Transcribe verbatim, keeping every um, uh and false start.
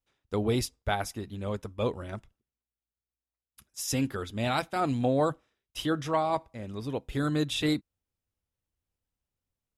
the waste basket, you know, at the boat ramp. Sinkers, man, I found more teardrop and those little pyramid shaped